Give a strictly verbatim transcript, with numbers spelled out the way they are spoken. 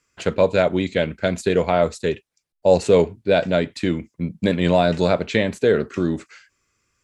of that weekend, Penn State, Ohio State, also that night too. And Nittany Lions will have a chance there to prove